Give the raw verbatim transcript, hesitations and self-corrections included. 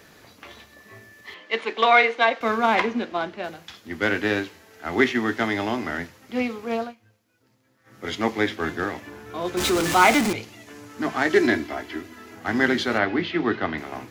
It's a glorious night for a ride, isn't it, Montana? You bet it is. I wish you were coming along, Mary. Do you really? But it's no place for a girl. Oh, but you invited me. No, I didn't invite you. I merely said I wish you were coming along.